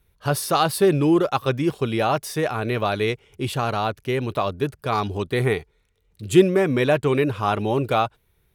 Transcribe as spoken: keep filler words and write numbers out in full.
حساسِ نور عقدی خلیات سے آنے والے اشارات کے متعدد کام ہوتے ہیں جن میں میلاٹونن ہارمون کا